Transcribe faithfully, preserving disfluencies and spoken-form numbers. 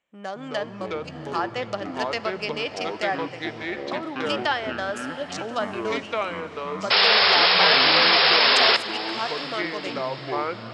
ನಂಗ್ ನನ್ ಮಗುವಿನ ಖಾತೆ ಭದ್ರತೆ ಬಗ್ಗೆನೇ ಚಿಂತೆ ಆಗುತ್ತೆ. ಅವ್ರ ಉಳಿತಾಯನ ಸುರಕ್ಷಿತವಾಗಿಡೋದು ಮತ್ತೆ ಖಾತ್ರಿ ಮಾಡ್ಕೋಬೇಕು.